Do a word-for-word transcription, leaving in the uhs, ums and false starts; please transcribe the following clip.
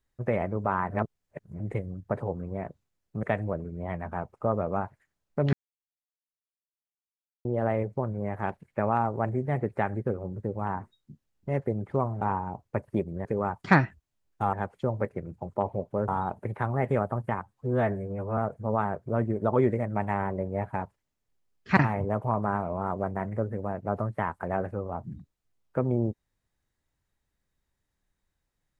ตั้งแต่อนุบาลครับถึงประถมอย่างเงี้ยมีกันหมดอย่างเงี้ยนะครับก็แบบว่าก็มีอะไรพวกนี้ครับแต่ว่าวันที่น่าจดจำที่สุดผมรู้สึกว่าน่าจะเป็นช่วงอ่าประถมเนี่ยคือว่าค่ะอ่าครับช่วงประถมของป .หก ก็อ่าเป็นครั้งแรกที่เราต้องจากเพื่อนอย่างเงี้ยเพราะว่าเพราะว่าเราอยู่เราก็อยู่ด้วยกันมานานอะไรเงี้ยครับใช่ค่ะแล้วพอมาแบบว่าวันนั้นก็รู้สึกว่าเราต้องจากกันแล้วแล้วคือแบบก็มี